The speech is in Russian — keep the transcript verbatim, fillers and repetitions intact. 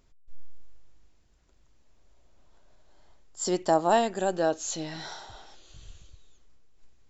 цветовая градация